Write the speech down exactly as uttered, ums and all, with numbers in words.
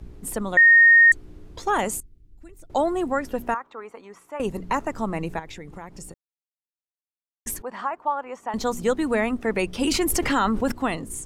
similar. Plus, Quince only works with factories that use safe and ethical manufacturing practices. With high-quality essentials you'll be wearing for vacations to come with Quince.